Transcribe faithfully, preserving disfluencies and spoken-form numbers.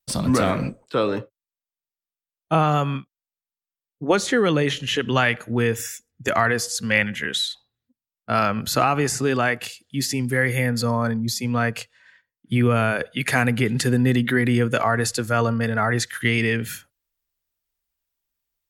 on its right, own. Totally. Um, what's your relationship like with the artists' managers? Um, so obviously, like, you seem very hands-on, and you seem like you uh you kind of get into the nitty-gritty of the artist development and artist creative.